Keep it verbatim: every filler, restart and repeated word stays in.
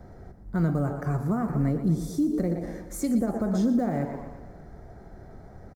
Она была коварной и хитрой, всегда поджидая,